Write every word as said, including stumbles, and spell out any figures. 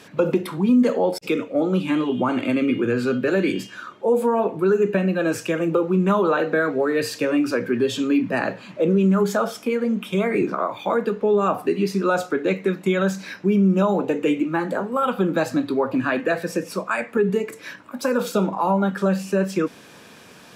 But between the ults, he can only handle one enemy with his abilities. Overall, really depending on his scaling, but we know Lightbearer Warrior scalings are traditionally bad, and we know self-scaling carries are hard to pull off. Did you see the last predictive tier list? We know that they demand a lot of investment to work in high deficits, so I predict, outside of some Alna clutch sets, he'll